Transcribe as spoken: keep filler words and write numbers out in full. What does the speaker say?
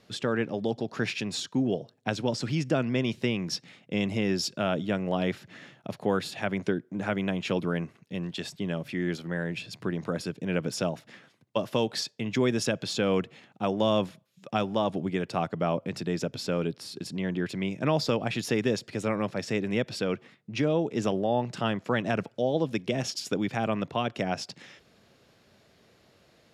started a local Christian school as well. So he's done many things in his uh, young life. Of course, having thir- having nine children in just, you know, a few years of marriage is pretty impressive in and of itself. But folks, enjoy this episode. I love I love what we get to talk about in today's episode. It's it's near and dear to me. And also, I should say this because I don't know if I say it in the episode. Joe is a longtime friend. Out of all of the guests that we've had on the podcast,